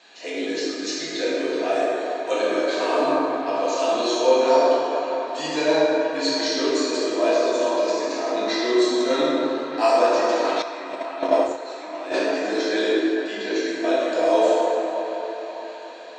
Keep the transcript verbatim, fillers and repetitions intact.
Englisch, es gibt ja nur drei. Oliver Kahn hat was anderes vorgehabt. Dieter ist gestürzt, das beweist uns auch, dass Titanen stürzen können. Aber Titanen stehen auf. An dieser Stelle, Dieter steht bald wieder auf.